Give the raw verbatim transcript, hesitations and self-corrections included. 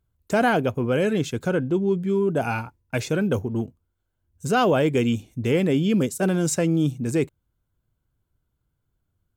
tara ga Fabrairun shekarar dubu biyu da ashirin da hudu, za a wayi gari da yanayi mai tsananin sanyi da zai